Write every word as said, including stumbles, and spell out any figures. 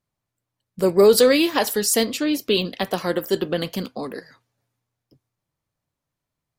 The Rosary has for centuries been at the heart of the Dominican order.